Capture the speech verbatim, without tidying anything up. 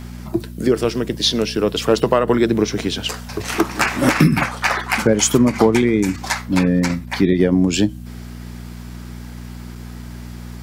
διορθώσουμε και τις συνοσυρότητες. Ευχαριστώ πάρα πολύ για την προσοχή σας. Ευχαριστούμε πολύ, ε, κύριε Γιαμούζη.